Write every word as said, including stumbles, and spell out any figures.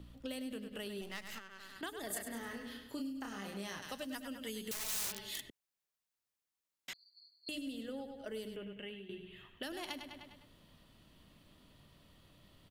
เล่นดนตรีนะคะนอกเหนือจากนั้นคุณต่ายเนี่ยก็เป็นนักดนตรีด้วยที่มีลูกเรียนดนตรีแล้วใน